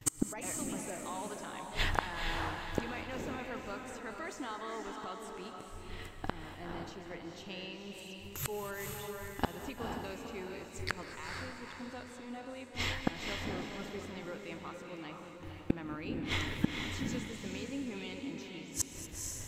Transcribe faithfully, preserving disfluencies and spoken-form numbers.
Rightfully so. All the time. Um, you might know some of her books. Her first novel was called Speak, uh, and then she's written Chains, Forge. Uh, the sequel to those two is called Ashes, which comes out soon, I believe. Uh, she also most recently wrote The Impossible Knife Memory. She's just this amazing human, and she's